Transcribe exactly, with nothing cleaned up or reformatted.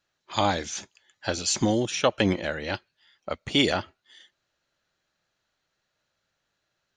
Hythe has a small shopping area, a pier